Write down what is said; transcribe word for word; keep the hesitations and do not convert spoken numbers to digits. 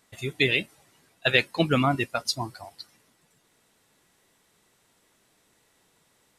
Elle a été opérée, avec comblement des parties manquantes.